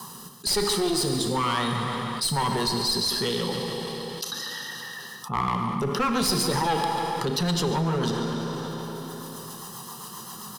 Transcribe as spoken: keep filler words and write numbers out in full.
Six reasons why small businesses fail. Um, the purpose is to help potential owners